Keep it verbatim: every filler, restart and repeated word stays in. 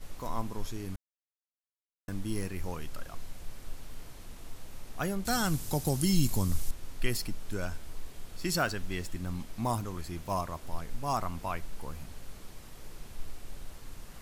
Ambrosin vierihoitaja. Aion tämän koko viikon keskittyä sisäisen viestinnän mahdollisiin vaaran paikkoihin.